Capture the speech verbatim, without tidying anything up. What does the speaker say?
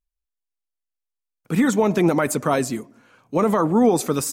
But here's one thing that might surprise you. One of our rules for the